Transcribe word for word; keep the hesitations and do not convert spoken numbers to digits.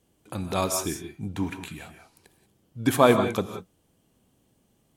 انداز سے دور کیا۔ دفاع